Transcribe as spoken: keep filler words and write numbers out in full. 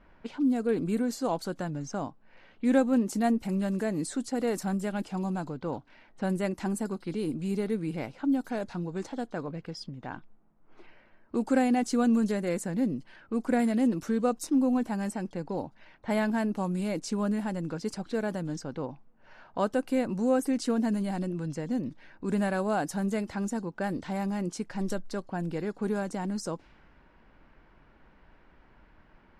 협력을 미룰 수 없었다면서 유럽은 지난 백 년간 수차례 전쟁을 경험하고도 전쟁 당사국끼리 미래를 위해 협력할 방법을 찾았다고 밝혔습니다. 우크라이나 지원 문제에 대해서는 우크라이나는 불법 침공을 당한 상태고 다양한 범위의 지원을 하는 것이 적절하다면서도 어떻게 무엇을 지원하느냐 하는 문제는 우리나라와 전쟁 당사국 간 다양한 직간접적 관계를 고려하지 않을 수 없